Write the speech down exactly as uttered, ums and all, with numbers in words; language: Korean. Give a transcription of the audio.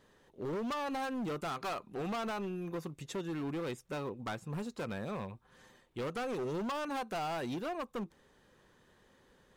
오만한 여당, 아까 오만한 것으로 비춰질 우려가 있었다고 말씀하셨잖아요. 여당이 오만하다, 이런 어떤